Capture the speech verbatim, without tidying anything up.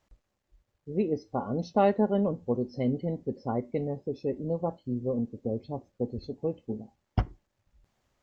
Sie ist Veranstalterin und Produzentin für zeitgenössische, innovative und gesellschaftskritische Kultur.